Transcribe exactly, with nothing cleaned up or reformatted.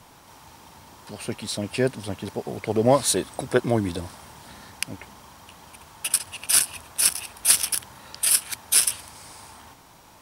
Pour ceux qui s'inquiètent, vous inquiétez pas, autour de moi, c'est complètement humide. Hein. Donc,